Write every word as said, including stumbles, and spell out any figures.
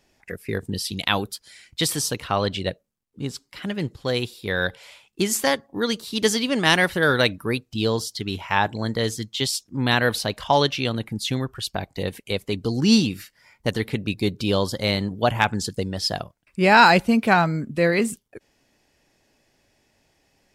or fear of missing out, just the psychology that is kind of in play here. Is that really key? Does it even matter if there are like great deals to be had, Linda? Is it just a matter of psychology on the consumer perspective if they believe that there could be good deals, and what happens if they miss out? Yeah, I think um, there is